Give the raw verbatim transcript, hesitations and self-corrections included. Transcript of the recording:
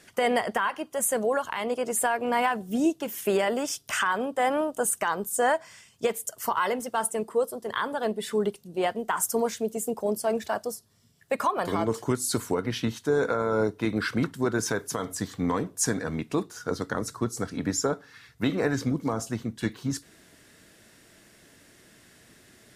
Denn da gibt es sehr wohl auch einige, die sagen, naja, wie gefährlich kann denn das Ganze jetzt vor allem Sebastian Kurz und den anderen Beschuldigten werden, dass Thomas Schmidt diesen Kronzeugenstatus bekommen hat. Noch kurz zur Vorgeschichte. Äh, gegen Schmidt wurde seit zwanzig neunzehn ermittelt, also ganz kurz nach Ibiza, wegen eines mutmaßlichen Türkis